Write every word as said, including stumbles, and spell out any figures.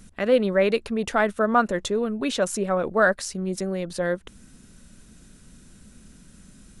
At any rate, it can be tried for a month or two, and we shall see how it works, he musingly observed.